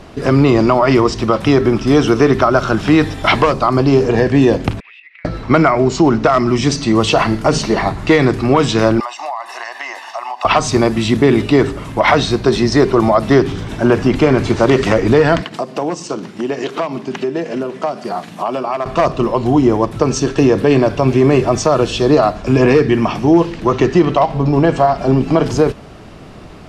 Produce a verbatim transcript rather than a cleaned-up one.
أمنية نوعية واستباقية بامتياز، وذلك على خلفية إحباط عملية إرهابية منع وصول دعم لوجستي وشحن أسلحة كانت موجهة للمجموعة الإرهابية المتحصنة بجبال الكيف وحجز التجهيزات والمعدات التي كانت في طريقها إليها. التوصل إلى إقامة الدلائل القاطعة على العلاقات العضوية والتنسيقية بين تنظيمي أنصار الشريعة الإرهابي المحظور وكتيبة عقب بن نافع المتمركزة